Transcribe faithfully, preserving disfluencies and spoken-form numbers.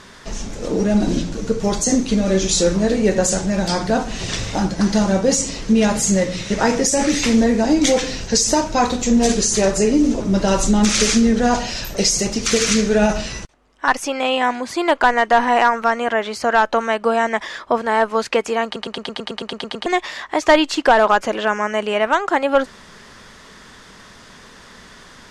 ուրեմն կփորձեն կինոռեժիսորները, երիտասարդները հարգավ ընդհանրապես միացնել։ Եվ այդ տեսակի ֆիլմեր կային, որ հստակ բարդություններ կստեղծեին մտածման տեխնիկի վրա, էսթետիկ տեխնիկի վրա։ Արսինեի ամուսինը կանադահայ անվանի ռեժիսոր Ատոմ Էգոյանը, ով նաև ոսկե ծիրան է, այս տարի չի կարողացել ժամանել Երևան, քանի որ